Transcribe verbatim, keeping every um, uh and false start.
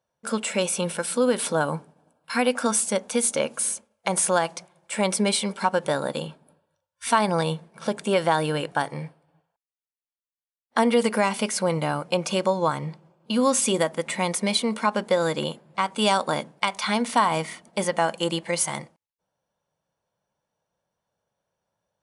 particle tracing for fluid flow, particle statistics, and select transmission probability. Finally, click the Evaluate button. Under the graphics window in Table one, you will see that the transmission probability at the outlet at time five is about eighty percent.